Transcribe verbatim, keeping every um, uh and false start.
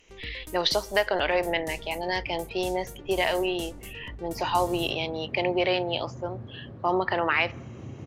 لو الشخص ده كان قريب منك. يعني أنا كان في ناس كتيرة قوي من صحابي يعني كانوا جيراني أصلا، فهم كانوا معايا